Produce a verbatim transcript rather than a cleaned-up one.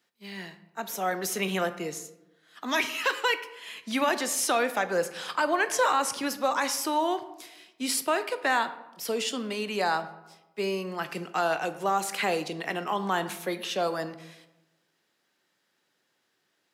Yeah. I'm sorry, I'm just sitting here like this. I'm like, like, you are just so fabulous. I wanted to ask you as well, I saw you spoke about social media being like an, uh, a glass cage and, and an online freak show, and